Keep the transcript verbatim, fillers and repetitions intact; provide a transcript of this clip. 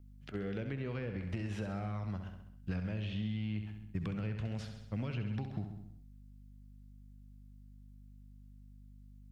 Tu peux l'améliorer avec des armes, de la magie, des bonnes réponses. Enfin, moi, j'aime beaucoup.